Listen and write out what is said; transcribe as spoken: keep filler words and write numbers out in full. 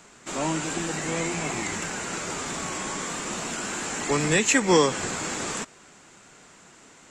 Daha öncesinde bir dolabım var. Bu ne ki bu?